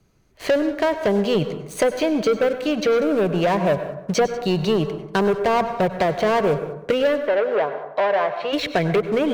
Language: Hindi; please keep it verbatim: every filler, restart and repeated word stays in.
फिल्म का संगीत सचिन जिगर की जोड़ी ने दिया है, जबकि गीत अमिताभ भट्टाचार्य, प्रिया सरैया और आशीष पंडित ने